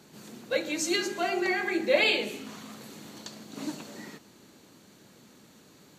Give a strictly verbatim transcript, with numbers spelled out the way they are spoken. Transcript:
Like you see us playing there every day.